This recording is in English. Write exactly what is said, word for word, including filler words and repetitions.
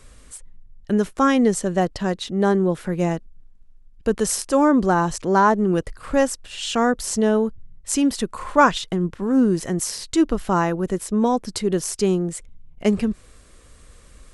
and the fineness of that touch none will forget. But the storm blast laden with crisp, sharp snow seems to crush and bruise and stupefy with its multitude of stings, and com-